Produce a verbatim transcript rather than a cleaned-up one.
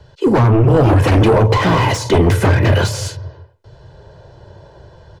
You are more than your past, Infernus.